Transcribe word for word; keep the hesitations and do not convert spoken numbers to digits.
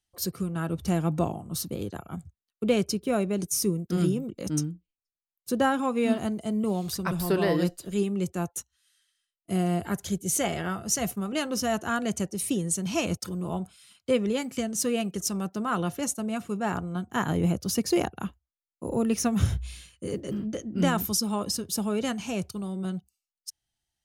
också kunna adoptera barn och så vidare. Och det tycker jag är väldigt sunt och mm. rimligt. Mm. Så där har vi en, en norm som det har varit rimligt att, eh, att kritisera. Sen får man väl ändå säga att anledningen till att det finns en heteronorm, det är väl egentligen så enkelt som att de allra flesta människor i världen är ju heterosexuella. Och, och liksom, mm. därför så har, så, så har ju den heteronormen